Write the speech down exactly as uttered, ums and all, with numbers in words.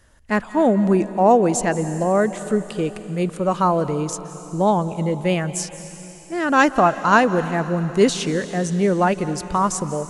At home, we always have a large fruitcake made for the holidays, long in advance, and I thought I would have one this year as near like it as possible.